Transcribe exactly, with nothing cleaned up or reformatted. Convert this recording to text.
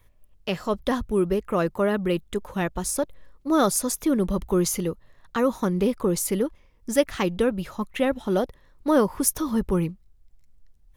এসপ্তাহ পূৰ্বে ক্ৰয় কৰা ব্ৰেডটো খোৱাৰ পাছত মই অস্বস্তি অনুভৱ কৰিছিলোঁ আৰু সন্দেহ কৰিছিলোঁ যে খাদ্যৰ বিষক্ৰিয়াৰ ফলত মই অসুস্থ হৈ পৰিম।